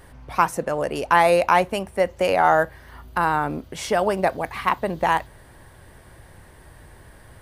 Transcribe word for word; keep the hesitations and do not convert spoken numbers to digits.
possibility. I, I think that they are um, showing that what happened that